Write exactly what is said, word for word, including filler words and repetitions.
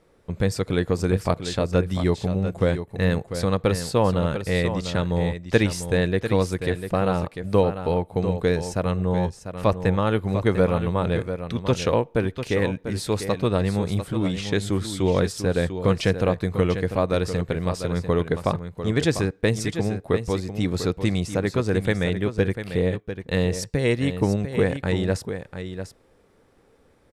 Non penso che le cose le faccia da Dio, comunque eh, se una persona è, diciamo, triste, le cose che farà dopo comunque saranno fatte male o comunque verranno male. Tutto ciò perché il suo stato d'animo influisce sul suo essere concentrato in quello che fa, dare sempre il massimo in quello che fa. Invece se pensi comunque positivo, sei ottimista, le cose le fai meglio perché eh, speri comunque hai la